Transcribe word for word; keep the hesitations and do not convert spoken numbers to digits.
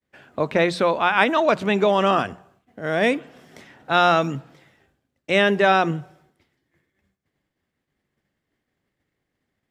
Okay, so I, I know what's been going on, all right? Um, and um,